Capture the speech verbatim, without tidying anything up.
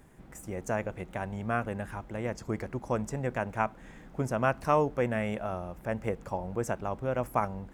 เสียใจกับเหตุการณ์นี้มากเลยนะครับและอยากจะคุยกับทุกคนเช่นเดียวกันครับคุณสามารถเข้าไปในแฟนเพจของบริษัทเราเพื่อรับฟัง